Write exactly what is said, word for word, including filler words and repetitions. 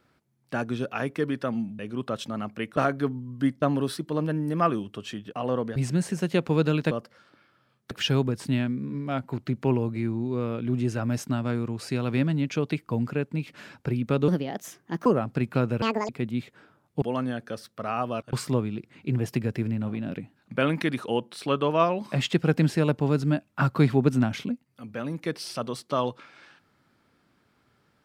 Takže aj keby tam rekrutačná napríklad, tak by tam Rusi podľa mňa nemali útočiť, ale robia. My sme si zatiaľ povedali tak, tak všeobecne, akú typológiu ľudí zamestnávajú Rusi, ale vieme niečo o tých konkrétnych prípadoch? Viac. Ako napríklad, keď ich bola nejaká správa, oslovili investigatívni novinári. Bellingcat ich odsledoval. Ešte predtým si ale povedzme, ako ich vôbec našli? Bellingcat sa dostal